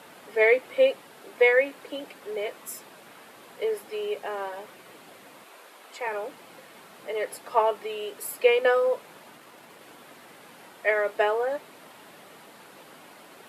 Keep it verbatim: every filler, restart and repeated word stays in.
Very Pink, Very Pink Knits is the uh, channel, and it's called the Skeino Arabella